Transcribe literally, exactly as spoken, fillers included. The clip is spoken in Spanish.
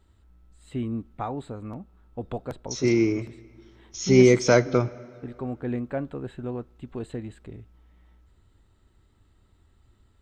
sin pausas, ¿no? O pocas pausas, como dices. Sí, Sí, sí, ese es el, exacto. el como que el encanto de ese logo tipo de series que